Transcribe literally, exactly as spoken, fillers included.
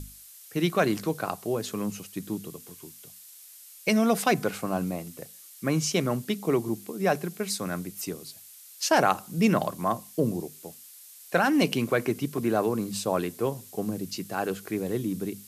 per i quali il tuo capo è solo un sostituto dopo tutto. E non lo fai personalmente, ma insieme a un piccolo gruppo di altre persone ambiziose. Sarà, di norma, un gruppo. Tranne che in qualche tipo di lavoro insolito, come recitare o scrivere libri,